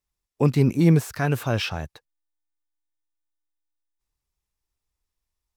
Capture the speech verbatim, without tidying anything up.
und in ihm ist keine Falschheit.